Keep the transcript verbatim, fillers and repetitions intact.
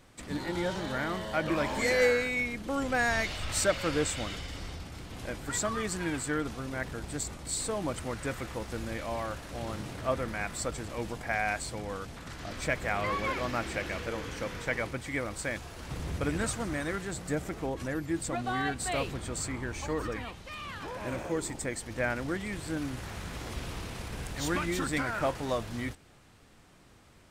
In any other round, I'd be like, yay, Brumak! Except for this one. Uh, for some reason in Azure, the Brumak are just so much more difficult than they are on other maps, such as Overpass or uh, Checkout or whatever. Well, not Checkout, they don't show up at Checkout, but you get what I'm saying. But in this one, man, they were just difficult, and they were doing some weird stuff, which you'll see here shortly. And of course, he takes me down, and we're using, and we're using a couple of new.